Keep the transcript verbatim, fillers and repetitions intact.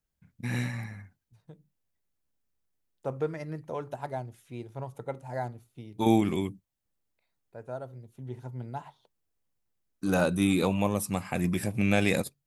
طب بما ان انت قلت حاجة عن الفيل، فانا افتكرت حاجة عن الفيل. قول قول. انت تعرف ان الفيل بيخاف من النحل؟ لا، دي اول مره اسمعها، دي بيخاف منها ليه اصلا؟